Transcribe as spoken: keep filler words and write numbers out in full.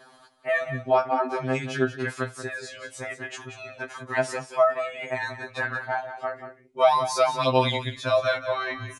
And what are the major differences, you would say, between the Progressive Party and the Democratic Party? Well, on some level, you can tell that by